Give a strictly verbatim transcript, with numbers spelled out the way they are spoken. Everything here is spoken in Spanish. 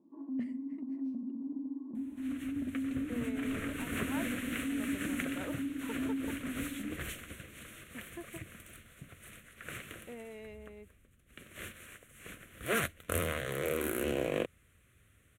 Eh, animal, no lo tengo anotado. eh...